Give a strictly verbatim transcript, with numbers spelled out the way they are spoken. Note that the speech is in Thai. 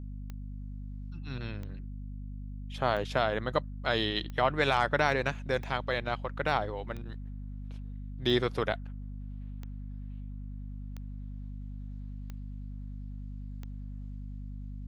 อืมใช่ใช่มันก็ไอย้อนเวลาก็ได้ด้วยนะเดินทางไปในอนาคตก็ได้โหมันดีสุดๆอะ